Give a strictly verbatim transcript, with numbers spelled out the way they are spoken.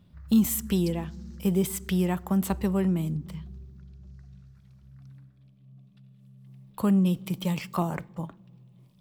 Inspira ed espira consapevolmente. Connettiti al corpo